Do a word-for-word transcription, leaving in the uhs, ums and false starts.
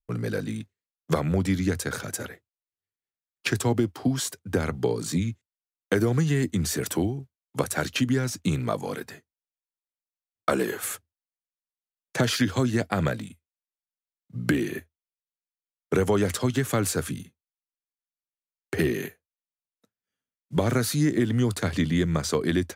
المللی و مدیریت خطره. کتاب پوست در بازی ادامه اینسرتو و ترکیبی از این موارده. الف. تشریح‌های عملی. ب. روایت‌های فلسفی. پ. بررسی علمی و تحلیلی مسائل